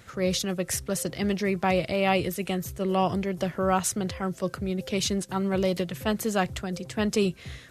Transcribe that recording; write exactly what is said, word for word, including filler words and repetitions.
Creation of explicit imagery via A I is against the law under the Harassment, Harmful Communications and Related Offences Act twenty twenty.